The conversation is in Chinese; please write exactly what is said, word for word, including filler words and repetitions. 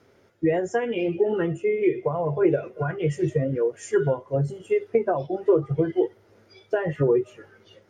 原三林宫门区域管委会的管理事权由世博核心区配套工作指挥部暂时维持。